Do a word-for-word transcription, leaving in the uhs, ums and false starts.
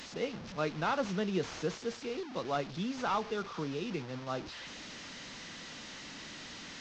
thing. Like, not as many assists this game, but, like, he's out there creating and, like,